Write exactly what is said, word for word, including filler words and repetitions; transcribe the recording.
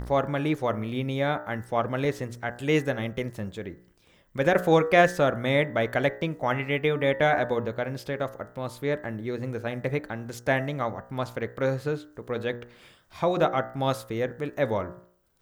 formally for millennia and formally since at least the nineteenth century. Weather forecasts are made by collecting quantitative data about the current state of atmosphere and using the scientific understanding of atmospheric processes to project how the atmosphere will evolve.